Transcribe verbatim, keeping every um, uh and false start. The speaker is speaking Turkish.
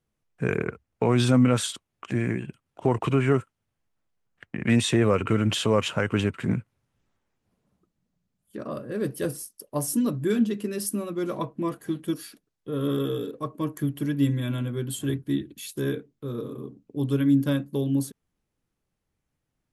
E, O yüzden biraz e, korkutucu bir şey var, görüntüsü var Hayko Cepkin'in. Ya evet ya s- aslında bir önceki neslin hani böyle akmar kültür e, akmar kültürü diyeyim yani hani böyle sürekli işte e, o dönem internetli olması